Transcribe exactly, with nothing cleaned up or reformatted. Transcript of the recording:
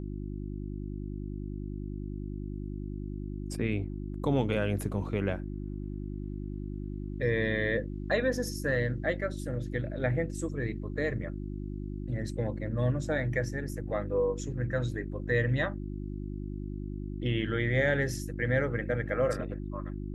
Sí. ¿Cómo que alguien se congela? Eh, hay veces, eh, hay casos en los que la, la gente sufre de hipotermia. Es como que no, no saben qué hacer este, cuando sufren casos de hipotermia y lo ideal es este, primero brindarle calor a la Sí. persona.